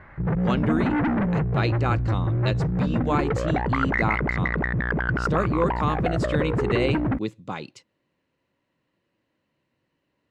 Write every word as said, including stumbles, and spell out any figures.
Wondery at Byte dot com. That's B Y T E dot com. Start your confidence journey today with Byte.